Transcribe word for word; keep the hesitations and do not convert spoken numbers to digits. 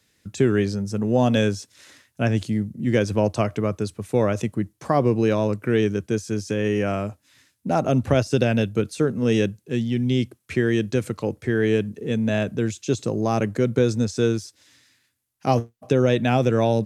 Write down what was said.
Two reasons. And one is, and I think you you guys have all talked about this before, I think we probably all agree that this is a uh, not unprecedented, but certainly a, a unique period, difficult period, in that there's just a lot of good businesses out there right now that are all